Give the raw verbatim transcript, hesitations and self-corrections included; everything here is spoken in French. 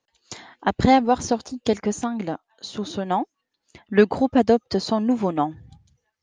Après avoir sorti quelques singles sous ce nom, le groupe adopte son nouveau nom.